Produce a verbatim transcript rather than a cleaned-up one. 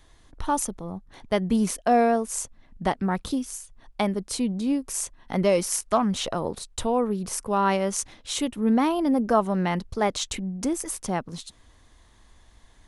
Possible that these earls, that marquis, and the two dukes, and those staunch old Tory squires should remain in a government pledged to disestablish